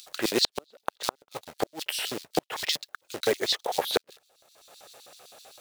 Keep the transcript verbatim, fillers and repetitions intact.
دِلس منٛز اچانک اکھ بوٗت بُتھ وٕچھِتھ گٔے أسۍ خوفزدٕ